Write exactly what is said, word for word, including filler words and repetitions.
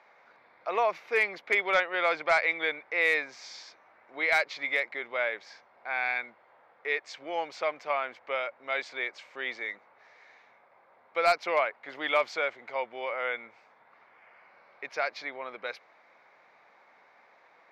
A lot of things people don't realise about England is we actually get good waves, and it's warm sometimes, but mostly it's freezing. But that's all right, because we love surfing cold water, and it's actually one of the best